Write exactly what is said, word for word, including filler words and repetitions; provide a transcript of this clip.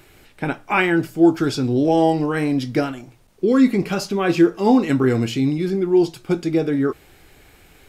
kind of Iron Fortress and long-range gunning. Or you can customize your own embryo machine using the rules to put together your